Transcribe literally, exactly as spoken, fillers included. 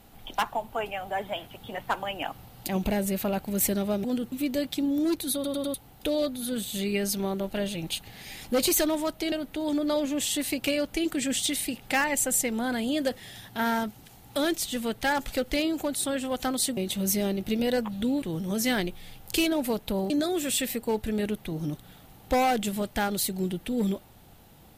que está acompanhando a gente aqui nessa manhã. É um prazer falar com você novamente. Vida que muitos outros todos os dias mandam pra gente. Letícia, eu não vou ter no turno, não justifiquei. Eu tenho que justificar essa semana ainda, ah, antes de votar, porque eu tenho condições de votar no seguinte, Rosiane. Primeira do turno. Rosiane, quem não votou e não justificou o primeiro turno, pode votar no segundo turno?